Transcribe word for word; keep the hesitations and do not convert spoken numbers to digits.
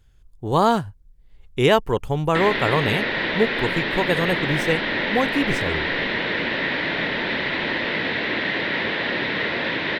ৱাহ! এয়া প্ৰথমবাৰৰ কাৰণে মোক প্ৰশিক্ষক এজনে সুধিছে মই কি বিচাৰোঁ।